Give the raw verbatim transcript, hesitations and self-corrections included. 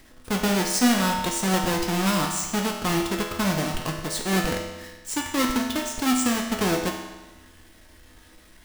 for very soon after celebrating Mass he had gone to the convent of this order, situated just inside the gate